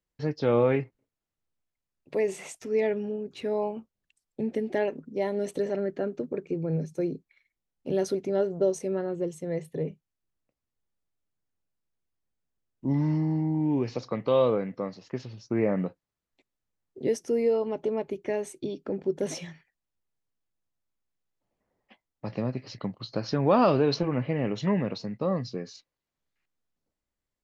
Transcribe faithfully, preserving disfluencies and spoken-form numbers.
has hecho hoy? Pues estudiar mucho, intentar ya no estresarme tanto porque, bueno, estoy en las últimas dos semanas del semestre. Uh, estás con todo entonces. ¿Qué estás estudiando? Yo estudio matemáticas y computación. Matemáticas y computación. ¡Wow! Debe ser una genia de los números entonces.